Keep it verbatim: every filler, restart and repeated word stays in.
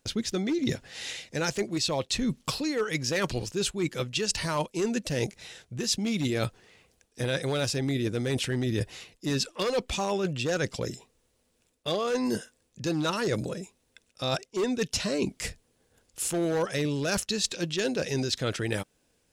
This week's the media. And I think we saw two clear examples this week of just how in the tank this media, and, I, and when I say media, the mainstream media, is unapologetically, undeniably uh, in the tank for a leftist agenda in this country now.